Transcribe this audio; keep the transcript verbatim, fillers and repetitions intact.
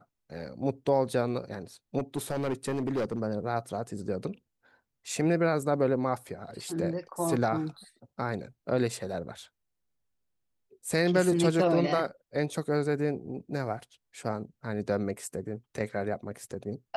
E, mutlu olacağını yani mutlu sonlar içeceğini biliyordum. Böyle rahat rahat izliyordum. Şimdi biraz daha böyle mafya işte Şimdi silah korkunç. aynen öyle şeyler var. Senin böyle Kesinlikle öyle. çocukluğunda en çok özlediğin ne var? Şu an hani dönmek istediğin, tekrar yapmak istediğin.